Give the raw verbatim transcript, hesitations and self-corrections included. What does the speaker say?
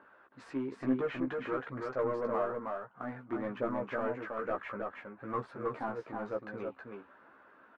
You see, in addition to directing Stella Lamar, I have been in general charge of production, and most of the casting is up to me.